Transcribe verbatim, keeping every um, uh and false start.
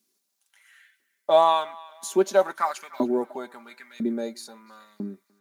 Um, switch it over to college football real quick, and we can maybe make some um,